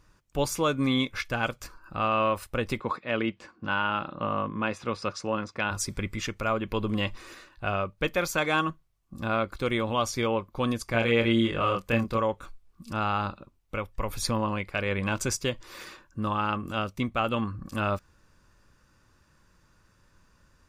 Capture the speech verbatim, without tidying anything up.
posledný štart uh, v pretekoch Elite na uh, majstrovstvách Slovenska si pripíše pravdepodobne uh, Peter Sagan, uh, ktorý ohlásil koniec kariéry uh, tento rok a uh, profesionálnej kariéry na ceste. No a uh, tým pádom uh,